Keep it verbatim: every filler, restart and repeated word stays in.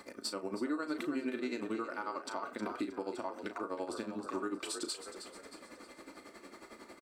And so when we were in the community and we were out talking to people, talking to girls in groups, just